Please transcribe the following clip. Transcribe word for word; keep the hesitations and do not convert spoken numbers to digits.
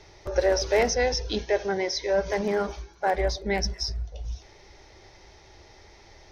tres veces y permaneció detenido varios meses.